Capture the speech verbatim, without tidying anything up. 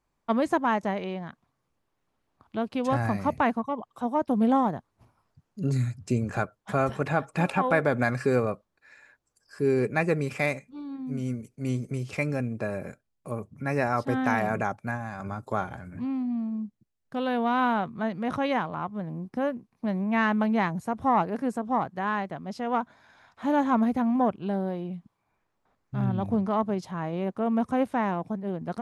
เขาไม่สบายใจเองอ่ะเราคิดว่าใช่ ของเข้าไปเขาก็เขาก็เอาตัวไม่รอดอ่ะ จริงครับเพราะเพราะถ้าถ้าถ้าเพราะเขาไปแบบนั้นคือแบบคือน่าจะมีแค่อืมมีมีมีแค่เงินแต่เออน่าจะเอาไปใช่ ตายเอาดาบหน้ามากกว่านะอืมก็เลยว่าไม่ไม่ค่อยอยากรับเหมือนก็เหมือนงานบางอย่างซัพพอร์ตก็คือซัพพอร์ตได้แต่ไม่ใช่ว่าให้เราทำให้ทั้งหมดเลยอ่าอืมแล้วคุณก็เอาไปใช้ก็ไม่ค่อยแฟร์กับคนอื่นแล้วก็